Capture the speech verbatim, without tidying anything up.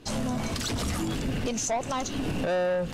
In Fortnite? Uh,